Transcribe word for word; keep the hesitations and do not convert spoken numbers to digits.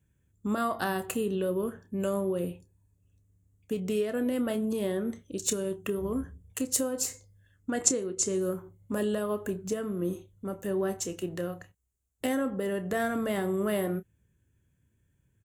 ma oa ki i lobo Norway pi dirone manyien icoyo tuko ki coc macego cego maloko pi jami ma pe wace ki dok. En obedo dano me angwen